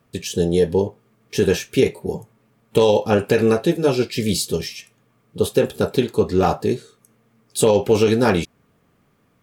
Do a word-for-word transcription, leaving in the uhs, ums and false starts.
apokaliptyczne niebo, czy też piekło. To alternatywna rzeczywistość, dostępna tylko dla tych, co pożegnali